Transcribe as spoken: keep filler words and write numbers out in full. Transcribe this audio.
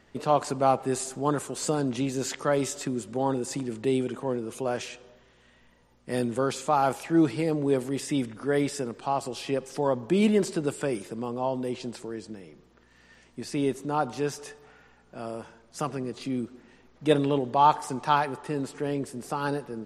He talks about this wonderful Son, Jesus Christ, who was born of the seed of David according to the flesh. And verse five, through him we have received grace and apostleship for obedience to the faith among all nations for his name. You see, it's not just uh, something that you get in a little box and tie it with ten strings and sign it and